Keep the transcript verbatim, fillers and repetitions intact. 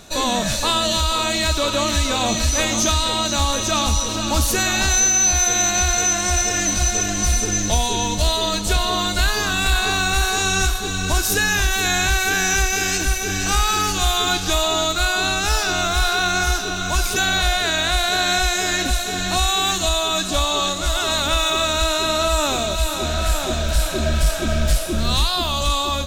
آقای دو دنیا ای جان آجا حسین آقا جان حسین آقا جان حسین آقا جان آقا